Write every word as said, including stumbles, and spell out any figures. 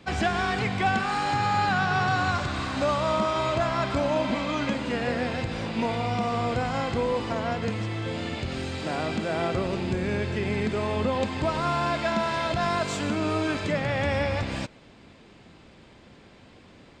자니까 뭐라고 부를게 뭐라고 하든지 남자로 느끼도록 화가 나줄게